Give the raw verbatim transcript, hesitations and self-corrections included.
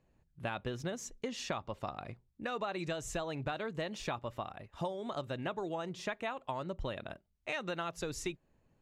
That business is Shopify. Nobody does selling better than Shopify, home of the number one checkout on the planet. And the not-so-secret